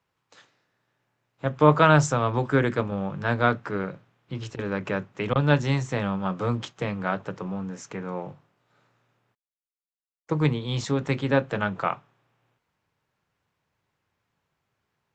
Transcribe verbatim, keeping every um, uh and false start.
やっぱ若菜さんは僕よりかも長く生きてるだけあって、いろんな人生のまあ分岐点があったと思うんですけど、特に印象的だったなんか